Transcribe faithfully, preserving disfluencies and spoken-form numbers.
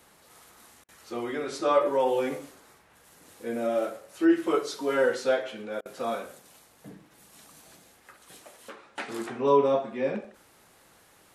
So we're going to start rolling in a three foot square section at a time. So we can load up again.